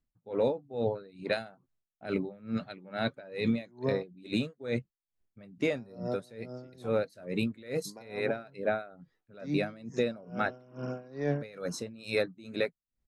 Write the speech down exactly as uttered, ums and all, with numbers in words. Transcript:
Colombo, o de ir a algún, alguna academia eh, bilingüe, ¿me entiendes? Entonces, eso de saber inglés era, era relativamente normal, pero ese nivel de inglés